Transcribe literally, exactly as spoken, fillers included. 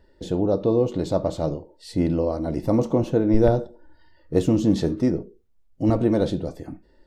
Seguro a todos les ha pasado. Si lo analizamos con serenidad, es un sinsentido, una primera situación.